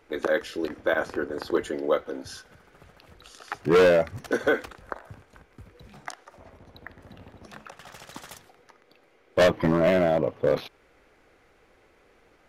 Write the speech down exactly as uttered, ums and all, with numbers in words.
is actually faster than switching weapons. Yeah. Fucking ran out of us.